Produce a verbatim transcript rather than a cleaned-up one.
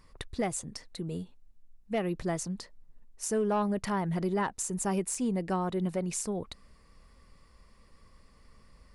pleasant to me. Very pleasant. So long a time had elapsed since I had seen a garden of any sort.